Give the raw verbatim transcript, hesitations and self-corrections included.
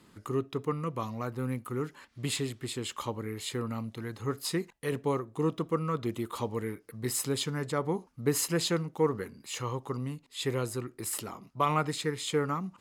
গুরুত্বপূর্ণ বাংলা দৈনিকগুলোর বিশেষ বিশেষ খবরের শিরোনাম তুলে ধরছি। এরপর গুরুত্বপূর্ণ দুটি খবরের বিশ্লেষণে যাব। বিশ্লেষণ করবেন সহকর্মী সিরাজুল ইসলাম। বাংলাদেশের শিরোনাম,